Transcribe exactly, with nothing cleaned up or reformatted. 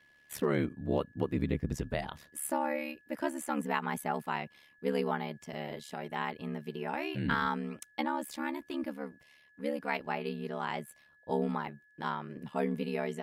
through what, what the video clip is about. So because the song's about myself, I really wanted to show that in the video. Mm. Um, and I was trying to think of a really great way to utilise all my um, home videos